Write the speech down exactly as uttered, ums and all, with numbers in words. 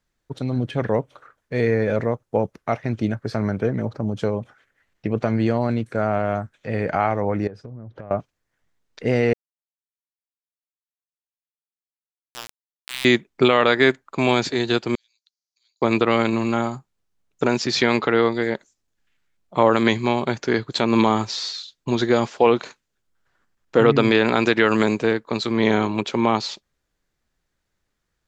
Escuchando mucho rock, eh, rock pop argentino especialmente. Me gusta mucho, tipo Tambiónica, eh, Árbol y eso, me gustaba. Eh, Y la verdad que, como decía, yo también me encuentro en una transición, creo que ahora mismo estoy escuchando más música folk, pero mm, también anteriormente consumía mucho más